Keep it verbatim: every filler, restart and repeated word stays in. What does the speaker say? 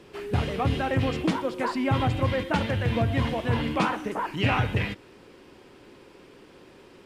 La levantaremos juntos, que si amas tropezarte, tengo a tiempo de mi parte y arte.